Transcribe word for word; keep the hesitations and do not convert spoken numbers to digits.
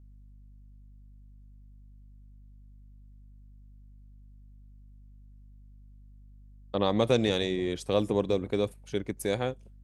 انا عامه يعني اشتغلت برضه قبل كده في شركه سياحه.